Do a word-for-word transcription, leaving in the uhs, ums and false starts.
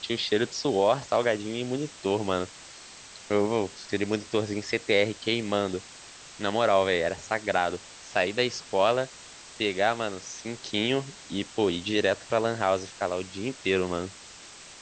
tinha um cheiro de suor, salgadinho e monitor, mano. Eu, aquele monitorzinho C T R queimando. Na moral, velho, era sagrado. Sair da escola, pegar, mano, cinquinho e, pô, ir direto pra Lan House e ficar lá o dia inteiro, mano.